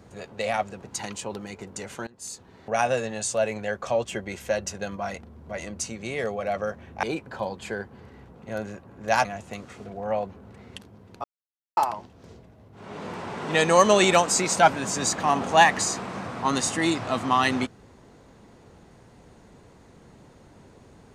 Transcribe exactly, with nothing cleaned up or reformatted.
that they have the potential to make a difference, rather than just letting their culture be fed to them by, by M T V or whatever. I hate culture, you know, that I think for the world. Wow. You know, normally you don't see stuff that's this complex on the street of mine.